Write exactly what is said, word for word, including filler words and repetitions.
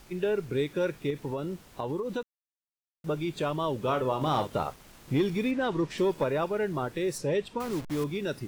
ઇન્ડર breaker કેપવન અવરોધક બગીચામાં ઉગાડવામાં આવતા નીલગિરીના વૃક્ષો પર્યાવરણ માટે સહેજ પણ ઉપયોગી નથી.